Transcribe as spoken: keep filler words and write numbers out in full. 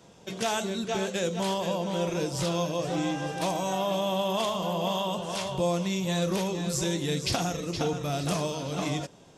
قلب امام رضایی بانی روزه کرب و بلایی